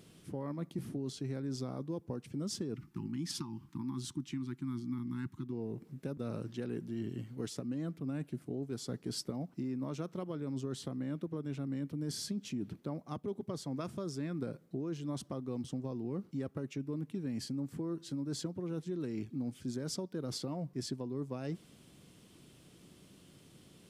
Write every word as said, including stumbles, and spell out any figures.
forma que fosse realizado o aporte financeiro, então mensal. Então nós discutimos aqui na, na, na época do, até da, de, de orçamento, né, que houve essa questão, e nós já trabalhamos o orçamento, o planejamento nesse sentido. Então a preocupação da Fazenda, hoje nós pagamos um valor e a partir do ano que vem, se não for, se não descer um projeto de lei, não fizer essa alteração, esse valor vai